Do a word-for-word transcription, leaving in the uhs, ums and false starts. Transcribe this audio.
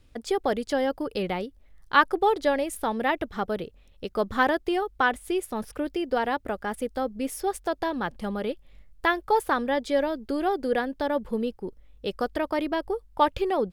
ରାଜ୍ୟ ପରିଚୟକୁ ଏଡ଼ାଇ ଆକବର ଜଣେ ସମ୍ରାଟ ଭାବରେ ଏକ ଭାରତୀୟ ପାର୍ସୀ ସଂସ୍କୃତି ଦ୍ୱାରା ପ୍ରକାଶିତ ବିଶ୍ୱସ୍ତତା ମାଧ୍ୟମରେ ତାଙ୍କ ସାମ୍ରାଜ୍ୟର ଦୂରଦୂରାନ୍ତର ଭୂମିକୁ ଏକତ୍ର କରିବାକୁ କଠିନ